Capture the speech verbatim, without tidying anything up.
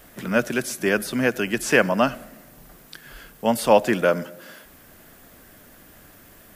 til et sted som heter Getsemane, og han sa til dem: